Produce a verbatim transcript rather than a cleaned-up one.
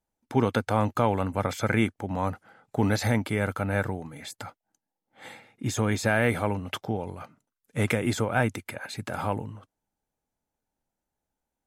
pudotetaan kaulan varassa riippumaan, kunnes henki erkanee ruumiista. Isoisä ei halunnut kuolla, eikä isoäitikään sitä halunnut.